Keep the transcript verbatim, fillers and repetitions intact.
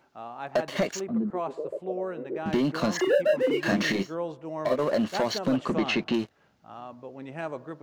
Uh, I've had attacks to sleep across the floor in the guys' being constant countries, girls' dorm. Although enforcement could fun. be tricky. Uh, but when you have a group